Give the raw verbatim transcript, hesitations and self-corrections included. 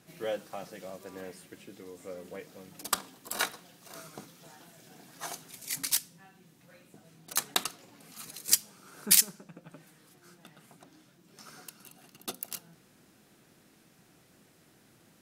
red plastic oven and switch it to a white one.